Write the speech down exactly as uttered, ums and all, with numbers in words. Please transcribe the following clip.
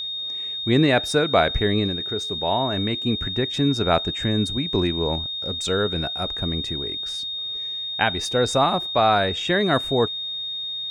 We end the episode by peering into the crystal ball and making predictions about the trends we believe we'll observe in the upcoming two weeks. Abby, start us off by sharing our four